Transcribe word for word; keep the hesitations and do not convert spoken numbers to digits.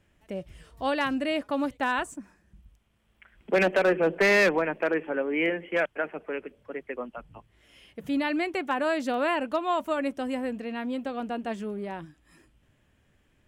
Hola Andrés, ¿cómo estás? Buenas tardes a ustedes, buenas tardes a la audiencia, gracias por, por este contacto. Finalmente paró de llover, ¿cómo fueron estos días de entrenamiento con tanta lluvia?